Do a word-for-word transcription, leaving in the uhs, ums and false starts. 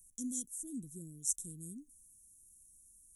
And that friend of yours came in?